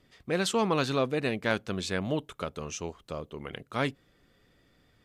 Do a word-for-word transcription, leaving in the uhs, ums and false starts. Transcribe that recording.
Meillä suomalaisilla on veden käyttämiseen mutkaton suhtautuminen. Kaikki